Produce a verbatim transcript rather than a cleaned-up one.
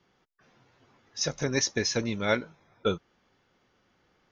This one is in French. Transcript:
Certaines espèces animales peuvent.